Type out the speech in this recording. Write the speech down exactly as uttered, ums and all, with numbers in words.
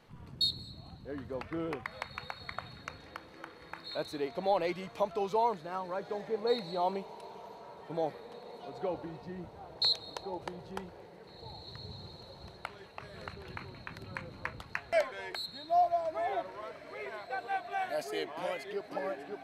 There you go, good. That's it, come on, A D, pump those arms now, right? Don't get lazy on me. Come on, let's go, B G. Let's go, B G. That's it, punch, good punch, good